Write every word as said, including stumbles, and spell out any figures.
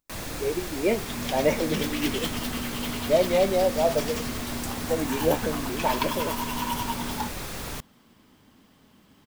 Vậy đi diễn, tại đây đi diễn. Nhớ nhớ nhớ có tụi tôi đi diễn diễn bằng cái